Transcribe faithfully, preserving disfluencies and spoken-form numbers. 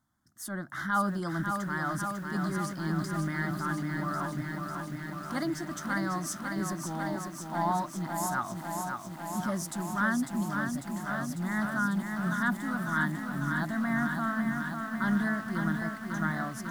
sort of how sort the Olympic how trials how figures into the marathoning world. Getting to the trials is a goal all in itself, because to run an Olympic trials marathon, you have to have run another marathon under the Olympic trials